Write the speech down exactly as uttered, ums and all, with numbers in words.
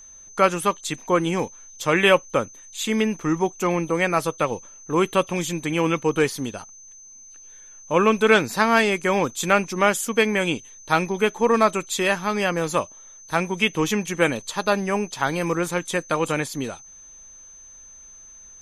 국가주석 집권 이후 전례 없던 시민 불복종 운동에 나섰다고 로이터 통신 등이 오늘 보도했습니다. 언론들은 상하이의 경우 지난 주말 수백 명이 당국의 코로나 조치에 항의하면서 당국이 도심 주변에 차단용 장애물을 설치했다고 전했습니다.